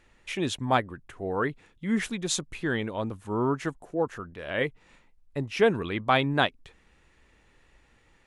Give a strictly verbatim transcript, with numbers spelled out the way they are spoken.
is migratory, usually disappearing on the verge of quarter day, and generally by night.